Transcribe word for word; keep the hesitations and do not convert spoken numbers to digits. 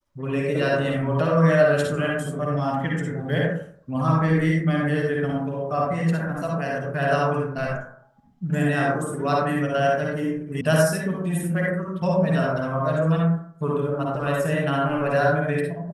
वो लेके जाती हैं होटल वगैरह, रेस्टोरेंट, सुपर मार्केट जो हो गए, वहां पे भी मैं भेज देता हूँ, तो काफी अच्छा खासा फायदा फायदा हो जाता है। मैंने आपको शुरुआत में ही बताया था कि दस से तो तीस रुपए के तो थोक में जाता है, अगर जो मैं खुद मतलब ऐसे नॉर्मल बाजार में बेचता हूँ